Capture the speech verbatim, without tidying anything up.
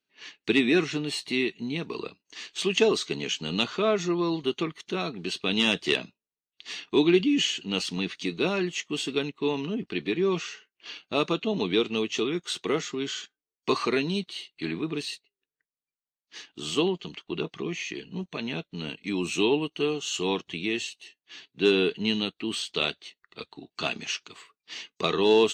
Приверженности не было. Случалось, конечно, нахаживал, да только так, без понятия. Углядишь на смывке галечку с огоньком, ну и приберешь, а потом у верного человека спрашиваешь, похоронить или выбросить. С золотом-то куда проще. Ну, понятно, и у золота сорт есть, да не на ту стать, как у камешков. По росту